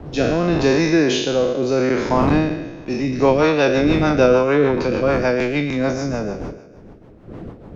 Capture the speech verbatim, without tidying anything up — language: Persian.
جهان جدید اشتراک گذاری خانه به دیدگاه‌های قدیمی من درباره هتل‌های حقیقی نیازی ندارد.